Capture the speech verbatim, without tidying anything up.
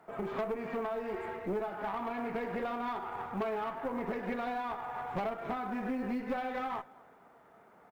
खुशखबरी सुनाई, मेरा काम है मिठाई खिलाना, मैं आपको मिठाई खिलाया, फरत खां जिस दिन जीत जाएगा